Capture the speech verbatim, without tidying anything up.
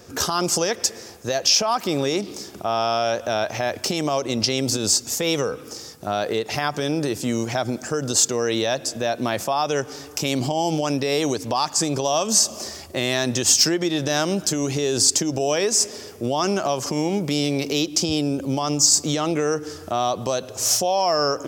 conflict that shockingly uh, uh, ha- came out in James's favor. Uh, it happened, if you haven't heard the story yet, that my father came home one day with boxing gloves and distributed them to his two boys, one of whom being eighteen months younger, uh, but far